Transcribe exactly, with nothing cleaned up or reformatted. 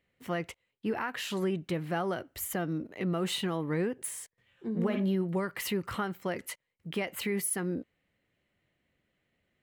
conflict, you actually develop some emotional roots. Mm-hmm. When you work through conflict, get through some